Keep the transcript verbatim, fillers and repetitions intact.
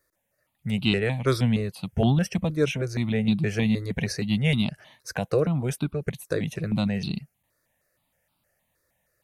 Нигерия, разумеется, полностью поддерживает заявление Движения неприсоединения, с которым выступил представитель Индонезии.